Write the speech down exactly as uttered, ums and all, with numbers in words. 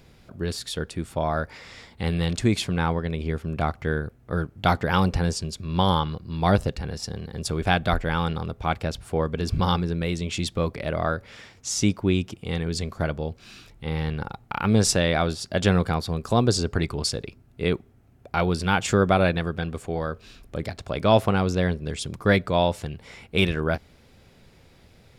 risks are too far. And then two weeks from now, we're going to hear from Doctor or Doctor Alan Tennyson's mom, Martha Tennyson. And so we've had Doctor Alan on the podcast before, but his mom is amazing. She spoke at our Seek Week, and it was incredible. And I'm going to say I was at General Counsel, and Columbus is a pretty cool city. It I was not sure about it. I'd never been before, but I got to play golf when I was there, and there's some great golf, and ate at a restaurant.